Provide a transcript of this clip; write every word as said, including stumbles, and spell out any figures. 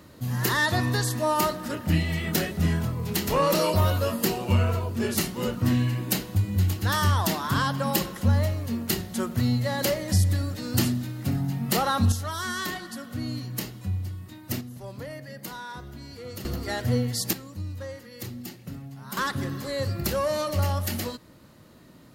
And if this one could be with you, what a wonderful world this would be. Now, I don't claim to be an A student, but I'm trying to be. For maybe by being an A student, baby, I can win your love for me.